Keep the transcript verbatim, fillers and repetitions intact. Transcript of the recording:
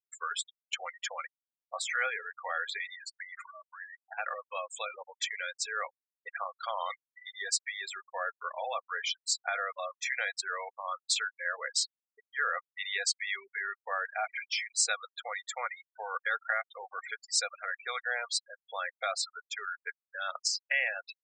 first, twenty twenty. Australia requires A D S B for operating at or above flight level two ninety. In Hong Kong, A D S B is required for all operations at or above two ninety on certain airways. In Europe, A D S B will be required after June seventh, twenty twenty for aircraft over fifty-seven hundred kilograms and flying faster than two hundred fifty knots, and